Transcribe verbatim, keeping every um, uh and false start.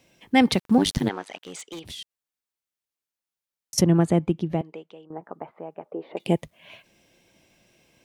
Nem csak most, hanem az egész év. Köszönöm az eddigi vendégeimnek a beszélgetéseket.